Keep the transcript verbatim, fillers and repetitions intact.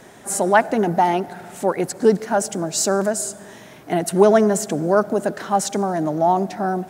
Selecting a bank for its good customer service and its willingness to work with a customer in the long term